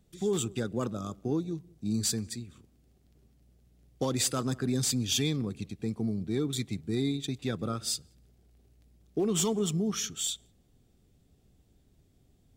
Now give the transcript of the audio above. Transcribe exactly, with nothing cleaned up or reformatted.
esposo que aguarda apoio e incentivo. Pode estar na criança ingênua que te tem como um Deus e te beija e te abraça, ou nos ombros murchos,